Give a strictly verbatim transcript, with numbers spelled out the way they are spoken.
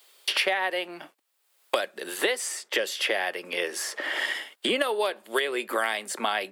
chatting, but this just chatting is, you know what really grinds my